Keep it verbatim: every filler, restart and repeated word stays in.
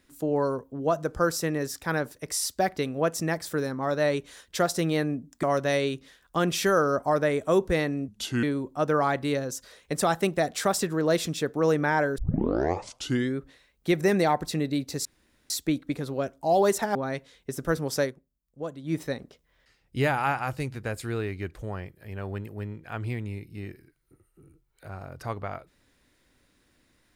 for what the person is kind of expecting. What's next for them? Are they trusting in, are they unsure? Are they open to other ideas? And so I think that trusted relationship really matters to give them the opportunity to speak, because what always happens is the person will say, what do you think? Yeah, I, I think that that's really a good point. You know, when when I'm hearing you, you uh, talk about